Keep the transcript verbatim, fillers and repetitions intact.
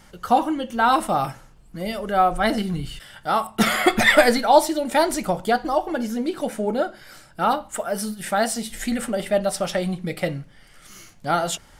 Kochen mit Lava. Ne, oder weiß ich nicht. Ja, er sieht aus wie so ein Fernsehkoch. Die hatten auch immer diese Mikrofone. Ja, also ich weiß nicht, viele von euch werden das wahrscheinlich nicht mehr kennen. Ja, das